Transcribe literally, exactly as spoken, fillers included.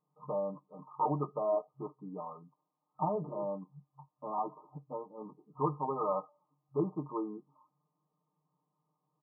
and, and throw the back fifty yards. I agree. And, and, I, and, and George Valera basically